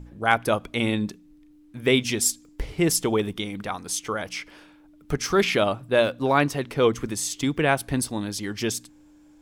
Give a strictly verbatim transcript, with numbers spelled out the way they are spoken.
wrapped up, and they just pissed away the game down the stretch. Patricia, the Lions head coach, with his stupid-ass pencil in his ear, just